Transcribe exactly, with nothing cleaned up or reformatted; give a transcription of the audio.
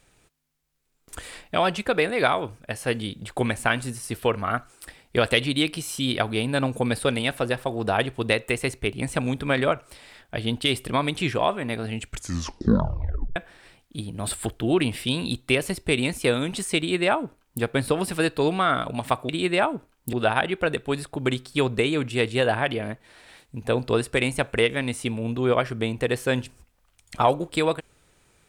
É uma dica bem legal, essa de, de começar antes de se formar. Eu até diria que se alguém ainda não começou nem a fazer a faculdade, puder ter essa experiência, muito melhor. A gente é extremamente jovem, né? A gente precisa... E nosso futuro, enfim, e ter essa experiência antes seria ideal. Já pensou você fazer toda uma, uma faculdade ideal? Faculdade para depois descobrir que odeia o dia a dia da área, né? Então, toda experiência prévia nesse mundo eu acho bem interessante. Algo que eu acredito